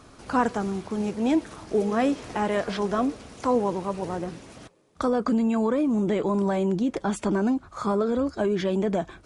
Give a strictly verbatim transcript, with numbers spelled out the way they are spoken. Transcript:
Картаның көмегімен оңай әрі жылдам тауып алуға болады. Қала күніне орай мұндай онлайн гид Астананың халықаралық әуежайында да